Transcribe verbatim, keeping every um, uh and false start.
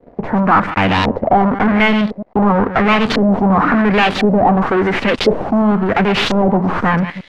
turned off by that. Um, and then, you know, a lot of things, you know, alhamdulillah, through the M F A's research, to see the other side of Islam.